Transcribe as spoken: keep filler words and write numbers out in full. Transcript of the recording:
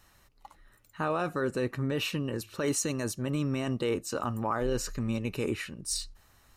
However, the Commission is placing as many mandates on wireless communications.